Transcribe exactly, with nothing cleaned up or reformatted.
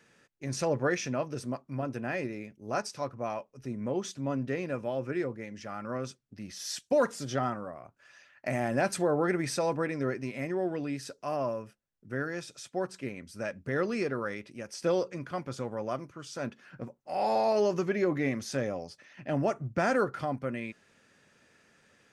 in celebration of this mundanity, let's talk about the most mundane of all video game genres, the sports genre. And that's where we're going to be celebrating the, the annual release of various sports games that barely iterate, yet still encompass over eleven percent of all of the video game sales. And what better company